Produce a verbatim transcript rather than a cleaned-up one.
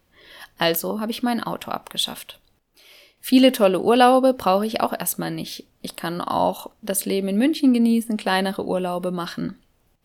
Also habe ich mein Auto abgeschafft. Viele tolle Urlaube brauche ich auch erstmal nicht. Ich kann auch das Leben in München genießen, kleinere Urlaube machen.